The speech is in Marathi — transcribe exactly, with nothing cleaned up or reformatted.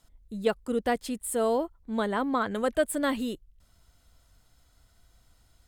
यकृताची चव मला मानवतच नाही.